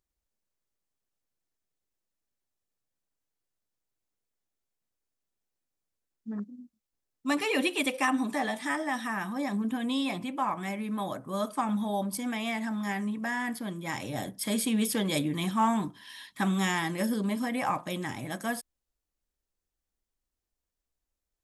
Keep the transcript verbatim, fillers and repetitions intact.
มัน มันก็อยู่ที่กิจกรรมของแต่ละท่านแหละค่ะเพราะอย่างคุณโทนี่อย่างที่บอกไงรีโมทเวิร์กฟอร์มโฮมใช่ไหมอะทำงานที่บ้านส่วนใหญ่อะใช้ชีวิตส่วนใหญ่อยู่ในห้องทำงานก็คือไม่ค่อยได้ออกไปไหนแล้วก็